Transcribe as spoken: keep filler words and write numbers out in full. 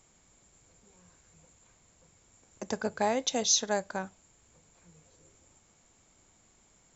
это какая часть шрека